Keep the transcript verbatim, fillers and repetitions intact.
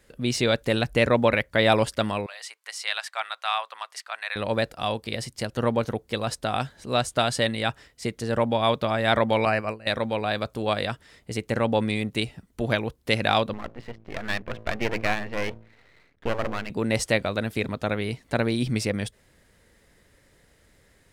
visio, että lähtee roborekka jalostamalle ja sitten siellä skannataan automaattiskannerilla ovet auki ja sitten sieltä robotrukki lastaa, lastaa sen ja sitten se roboauto ajaa robolaivalle ja robolaiva tuo ja, ja sitten robomyyntipuhelut tehdään automaattisesti ja näin poispäin. Tietenkään se ei, kyllä varmaan niin kuin Nesteen kaltainen firma tarvii, tarvii ihmisiä myös.